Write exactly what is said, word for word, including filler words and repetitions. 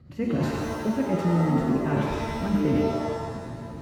Segles, tots aquests moments vitals, m'han fet